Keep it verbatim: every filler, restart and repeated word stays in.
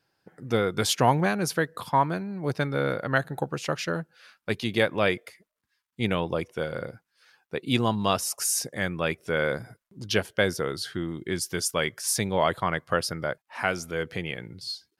the the strongman is very common within the American corporate structure. Like you get like, you know, like the the Elon Musks and like the Jeff Bezos, who is this like single iconic person that has the opinions.